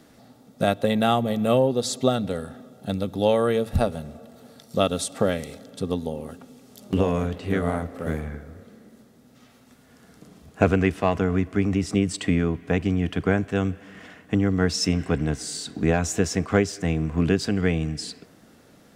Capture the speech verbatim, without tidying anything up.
that they now may know the splendor and the glory of heaven, let us pray to the Lord. Lord, hear our prayer. Heavenly Father, we bring these needs to you, begging you to grant them in your mercy and goodness. We ask this in Christ's name, who lives and reigns